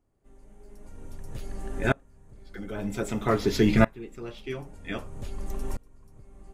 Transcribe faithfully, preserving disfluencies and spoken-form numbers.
Yep. Just gonna go ahead and set some cards so you can activate Celestial. Yep.